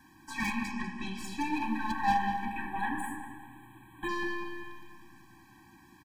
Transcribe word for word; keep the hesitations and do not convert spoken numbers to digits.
String to the B string and go ahead and pick it once.